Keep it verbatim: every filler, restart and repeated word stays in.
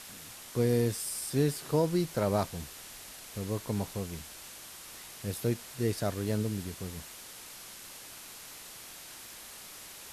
Pues es hobby, trabajo. Lo veo como hobby. Estoy desarrollando un videojuego.